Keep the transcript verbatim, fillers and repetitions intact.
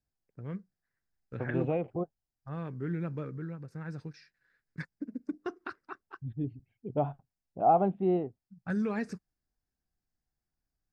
تمام. طب ده فالحلو زي الفل. اه بيقول له لا، بيقول له لا بس انا عايز اخش. راح عمل فيه ايه؟ قال له عايز تخش؟